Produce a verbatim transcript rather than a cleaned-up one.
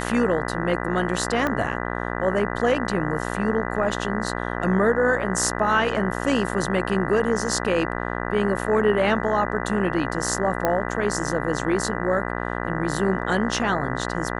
futile to make them understand that. While they plagued him with futile questions, a murderer and spy and thief was making good his escape, being afforded ample opportunity to slough all traces of his recent work and resume unchallenged his